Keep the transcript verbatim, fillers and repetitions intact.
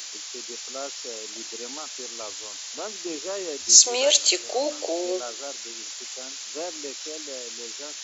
смерти ку-ку.